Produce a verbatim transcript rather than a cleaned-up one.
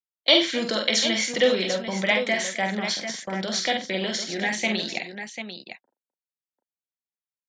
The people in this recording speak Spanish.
El fruto es un estróbilo con brácteas carnosas, con dos carpelos y una semilla.